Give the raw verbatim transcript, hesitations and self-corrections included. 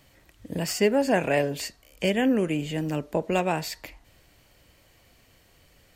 Les seves arrels eren l'origen del poble basc.